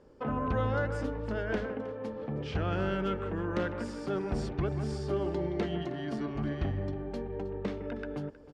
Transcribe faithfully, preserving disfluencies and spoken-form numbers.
China cracks and splits so easily.